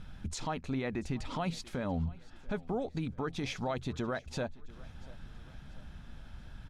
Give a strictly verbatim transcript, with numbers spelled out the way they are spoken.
tightly edited heist film have brought the British writer-director